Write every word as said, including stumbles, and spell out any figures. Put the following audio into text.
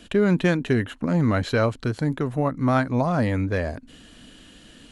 Too intent to explain myself to think of what might lie in that.